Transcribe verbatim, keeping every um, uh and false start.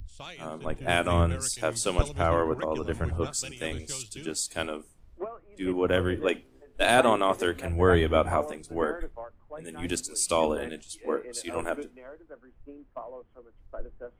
um, like add-ons have so much power with all the different hooks and things to just kind of do whatever, like the add-on author can worry about how things work, and then you just install it and it just works. You don't have to